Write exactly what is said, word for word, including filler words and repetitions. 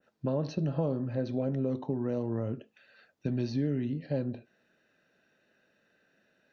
Mountain Home has one local railroad, the Missouri and